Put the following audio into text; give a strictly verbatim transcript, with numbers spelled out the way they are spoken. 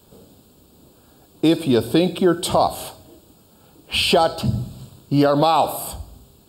If you think you're tough, shut your mouth.